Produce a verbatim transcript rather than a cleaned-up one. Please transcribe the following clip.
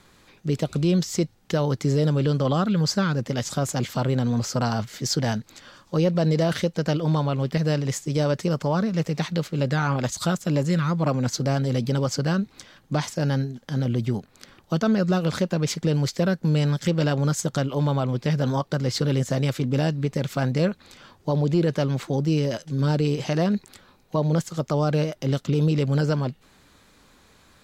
بتقديم ستة وتسعين مليون دولار لمساعدة الأشخاص الفارين من الصراع في السودان. ويتبع النداء خطة الأمم المتحدة للاستجابة إلى الطوارئ التي تحدث إلى دعم الأشخاص الذين عبروا من السودان إلى جنوب السودان بحثا عن اللجوء. وتم إطلاق الخطة بشكل مشترك من قبل منسق الأمم المتحدة المؤقت للشؤون الإنسانية في البلاد بيتر فاندير ومديرة المفوضية ماري هيلين ومنسق الطوارئ الإقليمي لمنظمة